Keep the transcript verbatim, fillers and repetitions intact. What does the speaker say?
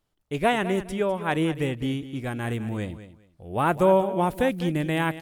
Igayanĩtio harĩ thendi igana rĩmwe. Watho wa bengi nene ya